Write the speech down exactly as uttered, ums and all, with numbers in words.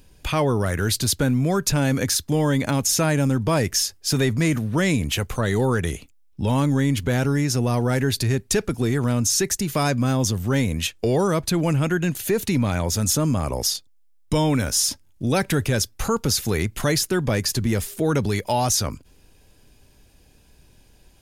power riders to spend more time exploring outside on their bikes, so they've made range a priority. Long-range batteries allow riders to hit typically around sixty-five miles of range or up to one hundred fifty miles on some models. Bonus, Lectric has purposefully priced their bikes to be affordably awesome.